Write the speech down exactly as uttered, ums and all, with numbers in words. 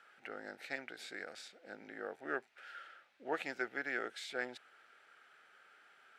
during and came to see us in New York. We were working at the Video Exchange